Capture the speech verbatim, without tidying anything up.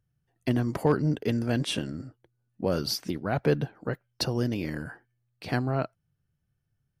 An important invention was the rapid rectilinear camera.